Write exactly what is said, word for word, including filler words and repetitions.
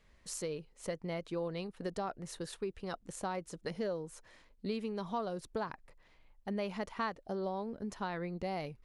"See," said Ned, yawning, for the darkness was sweeping up the sides of the hills, leaving the hollows black, and they had had a long and tiring day.